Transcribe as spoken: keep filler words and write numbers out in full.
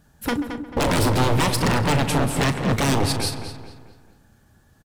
Altså, det er vækst, der er begge to flat organisk.